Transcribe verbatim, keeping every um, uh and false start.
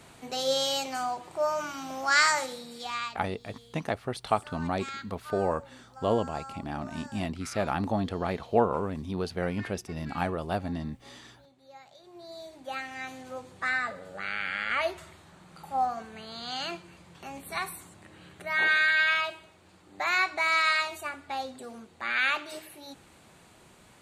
I, I think I first talked to him right before Lullaby came out, and he said, I'm going to write horror, and he was very interested in Ira Eleven. And jangan lupa like, comment, and subscribe. Bye-bye. Sampai jumpa di video